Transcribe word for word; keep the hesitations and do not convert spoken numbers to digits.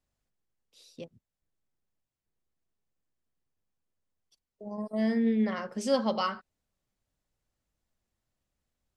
天天呐，可是好吧，